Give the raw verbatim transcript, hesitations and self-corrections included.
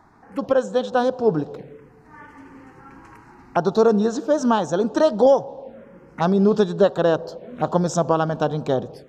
do presidente da República. A doutora Nise fez mais, ela entregou a minuta de decreto à Comissão Parlamentar de Inquérito.